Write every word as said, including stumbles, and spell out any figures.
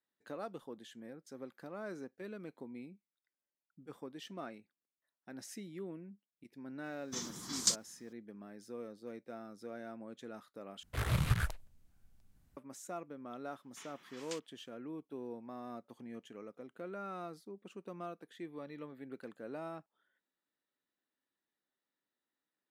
קרה בחודש מרץ, אבל קרה איזה פלא מקומי בחודש מאי. הנשיא יון התמנה לנשיא בעשירי במאי, זו, זו, הייתה, זו היה המועד של ההכתרה. מסר במהלך מסע הבחירות ששאלו אותו מה התוכניות שלו לכלכלה, אז הוא פשוט אמר, תקשיבו, אני לא מבין בכלכלה,